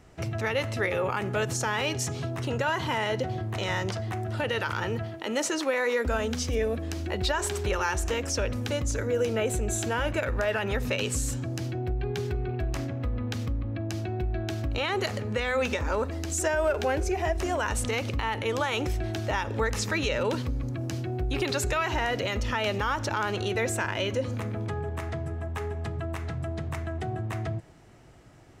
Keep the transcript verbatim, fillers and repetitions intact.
threaded through on both sides, you can go ahead and put it on. And this is where you're going to adjust the elastic so it fits really nice and snug right on your face. And there we go. So once you have the elastic at a length that works for you, you can just go ahead and tie a knot on either side.